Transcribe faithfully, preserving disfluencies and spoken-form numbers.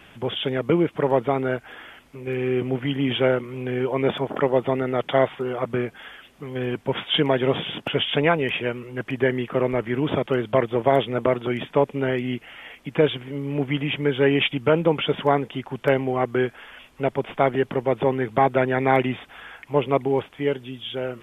obostrzenia były wprowadzane, mówili, że one są wprowadzone na czas, aby powstrzymać rozprzestrzenianie się epidemii koronawirusa. To jest bardzo ważne, bardzo istotne i, i też mówiliśmy, że jeśli będą przesłanki ku temu, aby na podstawie prowadzonych badań, analiz można było stwierdzić, że